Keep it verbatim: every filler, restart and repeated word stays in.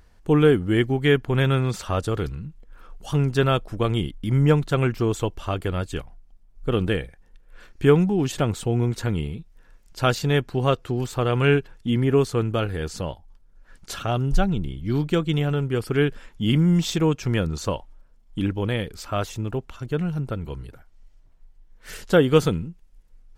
본래 외국에 보내는 사절은 황제나 국왕이 임명장을 주어서 파견하죠. 그런데 병부 우시랑 송응창이 자신의 부하 두 사람을 임의로 선발해서 참장이니 유격이니 하는 벼슬을 임시로 주면서 일본의 사신으로 파견을 한다는 겁니다. 자, 이것은